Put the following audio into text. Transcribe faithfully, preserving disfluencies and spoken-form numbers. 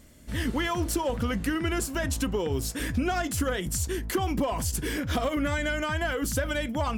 We all talk leguminous vegetables, nitrates, compost. oh nine oh nine oh seven eight one